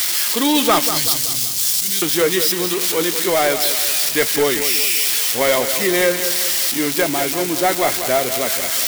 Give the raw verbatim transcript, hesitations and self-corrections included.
cruzafios. Os violinistas, segundo Olympic Wilde, depois Royal Killer e os demais. Vamos aguardar o placar.